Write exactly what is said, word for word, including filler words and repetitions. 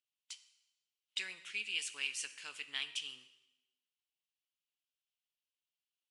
during previous waves of COVID nineteen.